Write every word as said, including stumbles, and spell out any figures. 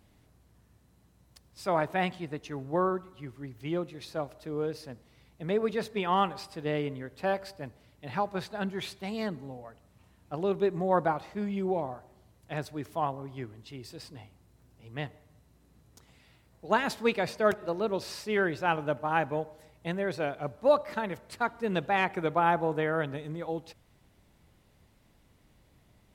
So I thank you that your word, you've revealed yourself to us. And, and may we just be honest today in your text and, and help us to understand, Lord, a little bit more about who you are as we follow you. In Jesus' name, amen. Last week I started a little series out of the Bible, and there's a, a book kind of tucked in the back of the Bible there in the, in the Old Testament.